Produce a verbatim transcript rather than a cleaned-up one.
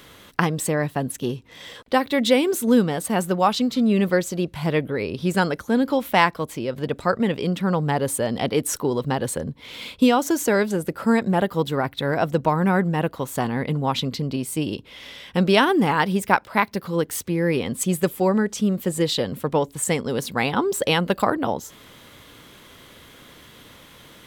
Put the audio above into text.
I'm Sarah Fenske. Doctor James Loomis has the Washington University pedigree. He's on the clinical faculty of the Department of Internal Medicine at its School of Medicine. He also serves as the current medical director of the Barnard Medical Center in Washington, D C. And beyond that, he's got practical experience. He's the former team physician for both the Saint Louis Rams and the Cardinals.